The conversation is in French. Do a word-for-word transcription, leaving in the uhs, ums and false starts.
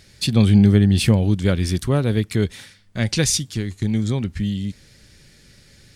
Ici dans une nouvelle émission En route vers les étoiles avec euh, un classique que nous faisons depuis